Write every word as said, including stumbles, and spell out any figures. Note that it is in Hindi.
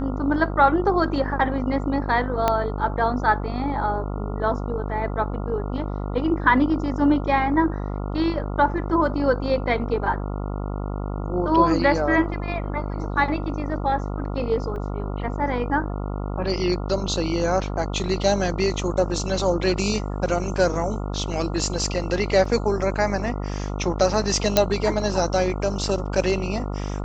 तो मतलब प्रॉब्लम तो होती है हर बिज़नेस में, खैर अ, अप डाउन्स आते हैं, अ, लॉस भी होता है, प्रॉफ़िट भी होती है। लेकिन खाने की चीज़ों में क्या है ना कि प्रॉफ़िट तो होती होती है एक टाइम के बाद। वो तो तो है ही यार। रेस्टोरेंट में मैं कुछ खाने की चीज़ें फ़ास्ट फूड के लिए सोच रही हूँ, कैसा रहेगा? अरे एकदम सही है यार। एक्चुअली क्या है, मैं भी एक छोटा बिजनेस ऑलरेडी रन कर रहा हूँ। स्मॉल बिजनेस के अंदर ही कैफे खोल रखा है मैंने, छोटा सा, जिसके अंदर भी क्या मैंने अच्छा, ज्यादा आइटम सर्व करे नहीं है।